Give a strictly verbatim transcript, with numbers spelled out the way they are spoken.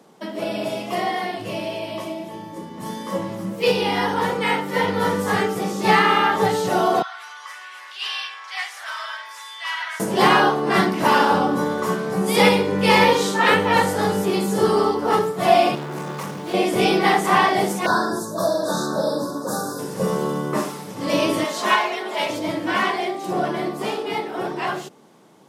vierhundertfünfundzwanzig Jahre schon gibt es uns, das glaubt man kaum. Sind gespannt, was uns die Zukunft bringt. Wir sehen das alles ganz bestimmt. Lesen, schreiben, rechnen, malen, turnen, singen und auch